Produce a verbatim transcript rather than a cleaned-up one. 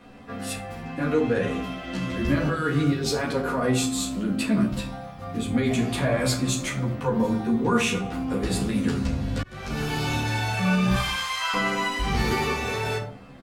and obey. Remember, he is Antichrist's lieutenant. His major task is to promote the worship of his leader.